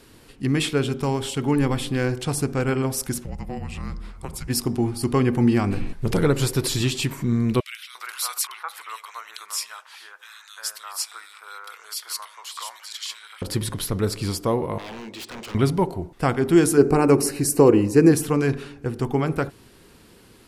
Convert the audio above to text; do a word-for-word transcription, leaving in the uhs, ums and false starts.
I myślę, że to szczególnie właśnie czasy P R L-owskie spowodowało, że arcybiskup był zupełnie pomijany. No tak, ale przez te trzydzieści dobrych lat realizacji nominacja na stolicę prymasowską arcybiskup Stablecki został, a on gdzieś tam ciągle z boku. Tak, tu jest paradoks historii. Z jednej strony w dokumentach